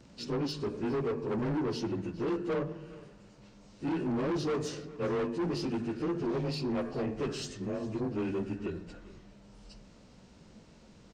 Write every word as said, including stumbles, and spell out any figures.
статистика променлjivost identiteta i najzad relativnost identiteta u odnosu na kontekst, na druge identitete.